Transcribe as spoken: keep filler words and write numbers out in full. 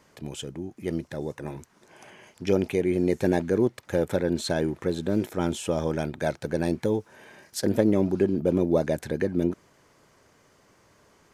መውሰዱ የሚታወቅ ነው። ጆን ኬሪ ይህን የተናገሩት ከፈረንሳዩ ፕሬዚደንት ፍራንሷ ሆላንድ ጋር ተገናኝተው ጽንፈኛውን ቡድን በመዋጋት ረገድ